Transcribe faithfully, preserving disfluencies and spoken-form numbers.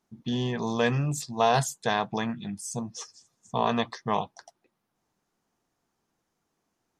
be Lynn's last dabbling in symphonic rock.